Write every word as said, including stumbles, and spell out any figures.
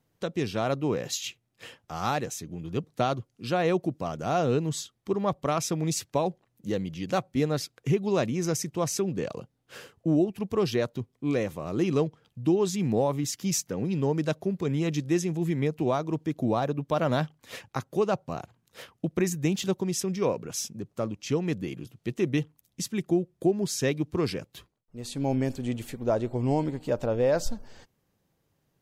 Tapejara do Oeste. A área, segundo o deputado, já é ocupada há anos por uma praça municipal e a medida apenas regulariza a situação dela. O outro projeto leva a leilão doze imóveis que estão em nome da Companhia de Desenvolvimento Agropecuário do Paraná, a Codapar. O presidente da Comissão de Obras, deputado Tião Medeiros, do P T B, explicou como segue o projeto. Nesse momento de dificuldade econômica que atravessa,